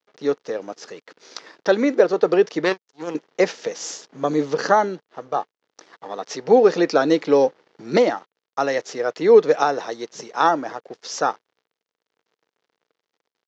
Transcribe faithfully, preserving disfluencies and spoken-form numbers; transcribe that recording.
יותר מצחיק. תלמיד בארצות הברית קיבל ציון אפס במבחן הבא, אבל הציבור החליט להעניק לו מאה על היצירתיות ועל היציאה מהקופסה.